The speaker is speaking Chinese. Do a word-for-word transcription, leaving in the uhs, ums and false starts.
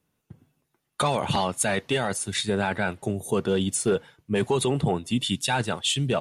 高尔号在第二次世界大战共获得一次美国总统集体嘉奖勋表